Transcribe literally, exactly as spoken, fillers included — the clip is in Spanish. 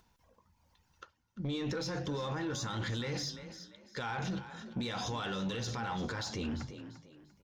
Mientras actuaba en Los Ángeles, Carl viajó a Londres para un casting.